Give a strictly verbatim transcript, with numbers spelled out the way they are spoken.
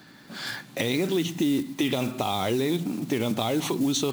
Eigentlich die, die Randale, die Randalverursacher